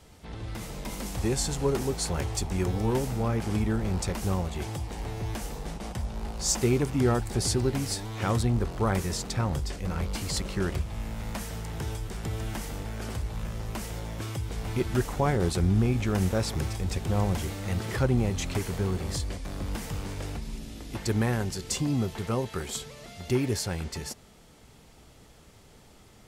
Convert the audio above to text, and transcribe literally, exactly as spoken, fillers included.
This is what it looks like to be a worldwide leader in technology. State-of-the-art facilities housing the brightest talent in I T security. It requires a major investment in technology and cutting-edge capabilities. It demands a team of developers, data scientists,